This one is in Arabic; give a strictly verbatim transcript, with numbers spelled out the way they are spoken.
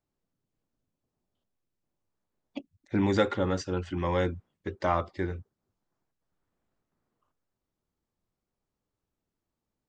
في المذاكرة مثلا، في المواد، في التعب كده.